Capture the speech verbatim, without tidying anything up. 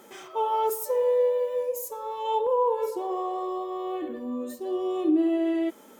Assim são os olhos do meu